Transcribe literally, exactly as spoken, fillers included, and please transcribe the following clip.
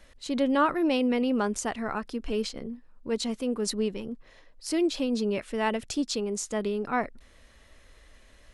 She did not remain many months at her occupation, which I think was weaving, soon changing it for that of teaching and studying art.